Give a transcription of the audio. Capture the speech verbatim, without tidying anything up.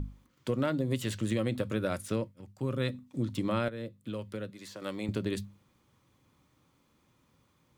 Tornando invece esclusivamente a Predazzo, occorre ultimare l'opera di risanamento delle